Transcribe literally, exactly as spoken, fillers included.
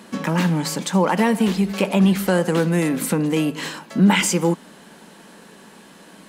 glamorous at all. I don't think you could get any further removed from the massive